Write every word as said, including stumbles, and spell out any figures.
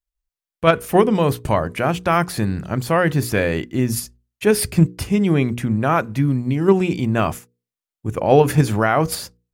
But for the most part, Josh Doctson, I'm sorry to say, is just continuing to not do nearly enough with all of his routes